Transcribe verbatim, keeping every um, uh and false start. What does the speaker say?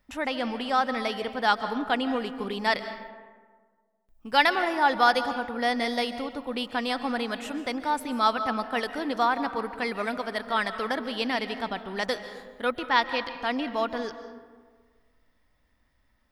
அடைய முடியாத நிலை இருப்பதாகவும் கனிமொழி கூறினார். கனமழையால் பாதிக்கப்பட்டுள்ள நெல்லை, தூத்துக்குடி, கன்னியாகுமரி மற்றும் தென்காசி மாவட்ட மக்களுக்கு நிவாரணப் பொருட்கள் வழங்குவதற்கான தொடர்பு எண் அறிவிக்கப்பட்டுள்ளது. ரொட்டி பாக்கெட், தண்ணீர் பாட்டில்